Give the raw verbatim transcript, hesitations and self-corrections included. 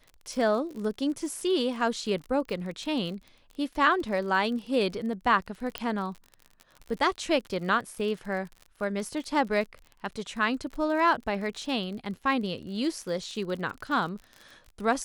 till, looking to see how she had broken her chain, he found her lying hid in the back of her kennel. But that trick did not save her, for Mister Tebrick, after trying to pull her out by her chain and finding it useless she would not come, thrust